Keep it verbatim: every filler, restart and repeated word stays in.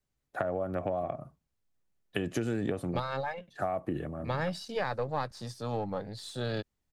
台湾的话，也就是有什么差别吗？马来西亚的话，其实我们是